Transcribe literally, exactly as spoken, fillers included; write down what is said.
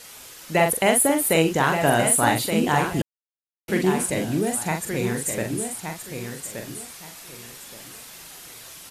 That's S S A dot gov slash V I P. Produced at U S taxpayer expense.